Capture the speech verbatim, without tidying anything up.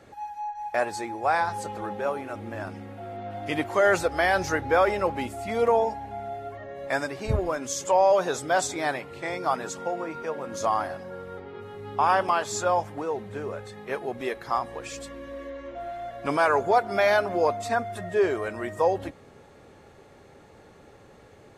as he laughs at the rebellion of men. He declares that man's rebellion will be futile and that he will install his messianic king on his holy hill in Zion. I myself will do it. It will be accomplished. No matter what man will attempt to do and revolt